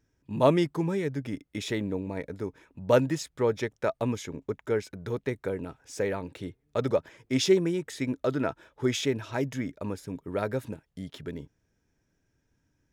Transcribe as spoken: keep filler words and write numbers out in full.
ꯃꯃꯤ ꯀꯨꯝꯍꯩ ꯑꯗꯨꯒꯤ ꯏꯁꯩ ꯅꯣꯡꯃꯥꯏ ꯑꯗꯨ ꯕꯟꯗꯤꯁ ꯄ꯭ꯔꯣꯖꯦꯛꯇ ꯑꯃꯁꯨꯡ ꯎꯠꯀꯔꯁ ꯙꯣꯇꯦꯀꯔꯅ ꯁꯩꯔꯥꯡꯈꯤ꯫ ꯑꯗꯨꯒ ꯏꯁꯩ ꯃꯌꯦꯛꯁꯤꯡ ꯑꯗꯨꯅ ꯍꯨꯁꯦꯟ ꯍꯥꯏꯗ꯭ꯔꯤ ꯑꯃꯁꯨꯡ ꯔꯥꯘꯕꯅ ꯏꯈꯤꯕꯅꯤ꯫